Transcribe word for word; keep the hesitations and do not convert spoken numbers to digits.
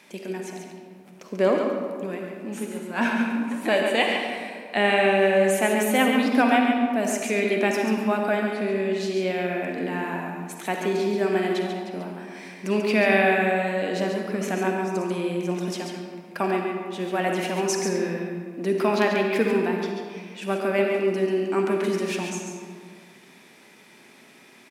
T'es commercial. Trop bien. Ouais, on peut dire ça. Ça te sert euh, Ça me sert, oui, quand même, parce que les patrons voient quand même que j'ai euh, la stratégie d'un manager, tu vois. Donc, euh, j'avoue que ça m'avance dans les entretiens, quand même. Je vois la différence que de quand j'avais que mon bac. Je vois quand même qu'on me donne un peu plus de chance.